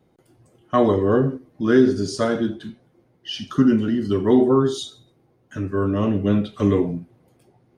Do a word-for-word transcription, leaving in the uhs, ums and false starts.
However, Liz decided she couldn't leave the Rovers and Vernon went alone.